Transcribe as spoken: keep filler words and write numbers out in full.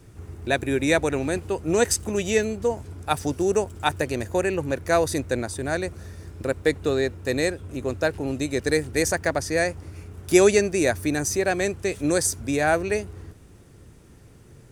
La prioridad por el momento, no excluyendo a futuro hasta que mejoren los mercados internacionales respecto de tener y contar con un dique tres de esas capacidades que hoy en día financieramente no es viable